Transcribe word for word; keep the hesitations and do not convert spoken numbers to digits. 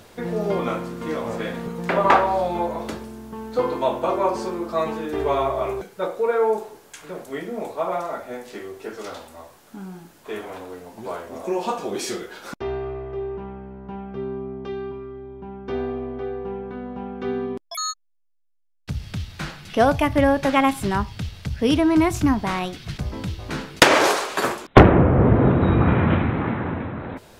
こうなんていうので、まああのちょっとまあ爆発する感じはあるんで、だからこれをでもフィルムを貼らへんっていう決断やな、うん、テーブルの上の場合はこれを貼った方がいいですよね。強化フロートガラスのフィルムなしの場合、